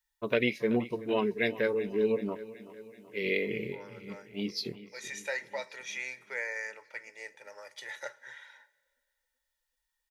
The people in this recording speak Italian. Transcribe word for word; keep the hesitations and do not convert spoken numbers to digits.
tariffe molto buone, trenta euro al giorno e inizio. Poi se stai in quattro cinque non paghi niente la macchina.